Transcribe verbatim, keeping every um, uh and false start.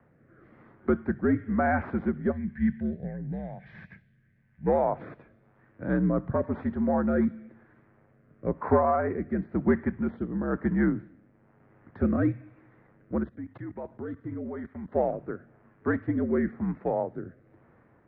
But the great masses of young people are lost. Lost. And my prophecy tomorrow night, a cry against the wickedness of American youth. Tonight, I want to speak to you about breaking away from Father. Breaking away from Father.